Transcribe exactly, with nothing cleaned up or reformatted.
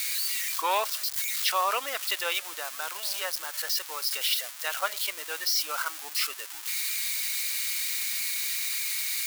گفت چهارم ابتدایی بودم و روزی از مدرسه بازگشتم در حالی که مداد سیاهم گم شده بود.